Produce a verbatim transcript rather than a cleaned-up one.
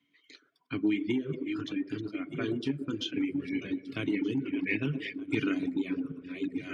Avui dia, els habitants de la franja fan servir majoritàriament alameda israeliana.